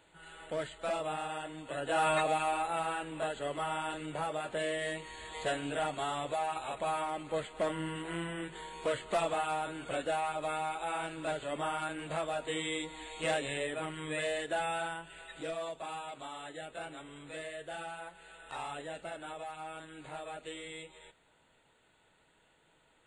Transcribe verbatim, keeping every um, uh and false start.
पुष्पवान् प्रजावान् वशुमान् भवते चन्द्रमा वा अपाम् पुष्पम् पुष्पवान् प्रजावान् वशुमान् भवति य एवम् वेद योपामायतनम् वेद आयतनवान् भवति।